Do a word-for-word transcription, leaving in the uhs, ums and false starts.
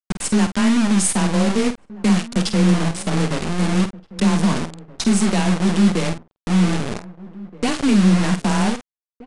مطلقاً بی‌سواد ده تا چهل ساله داریم، یعنی جوان، چیزی در حدود ده میلیون نفر